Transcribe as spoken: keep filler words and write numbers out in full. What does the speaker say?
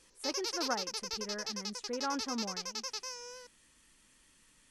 Second to the right, said Peter, and then straight on till morning.